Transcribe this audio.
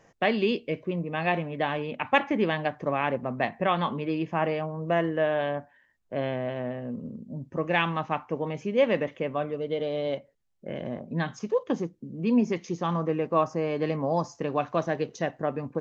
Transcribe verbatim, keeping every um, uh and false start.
Stai lì e quindi magari mi dai, a parte ti vengo a trovare, vabbè, però no, mi devi fare un bel eh, un programma fatto come si deve perché voglio vedere eh, innanzitutto se, dimmi se ci sono delle cose, delle mostre, qualcosa che c'è proprio in